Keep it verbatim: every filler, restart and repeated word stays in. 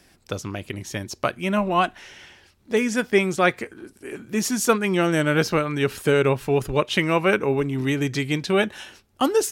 doesn't make any sense. But you know what? These are things like, this is something you only notice when on your third or fourth watching of it, or when you really dig into it. On this